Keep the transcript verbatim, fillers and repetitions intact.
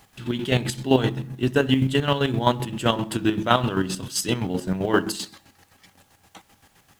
we can exploit is that you generally want to jump to the boundaries of symbols and words.